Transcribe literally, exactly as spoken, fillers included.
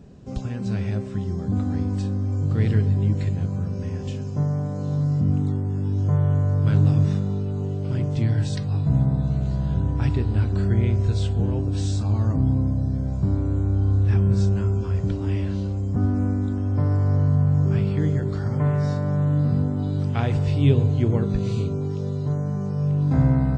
The plans I have for you are great, greater than you can ever imagine. My love, my dearest love, I did not create this world of sorrow. That was not my plan. I hear your cries. I feel your pain.